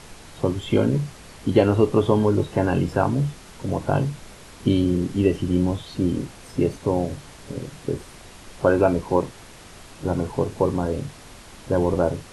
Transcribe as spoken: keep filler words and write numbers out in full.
soluciones y ya nosotros somos los que analizamos como tal y, y decidimos si, si esto, eh, pues, cuál es la mejor, la mejor forma de, de abordar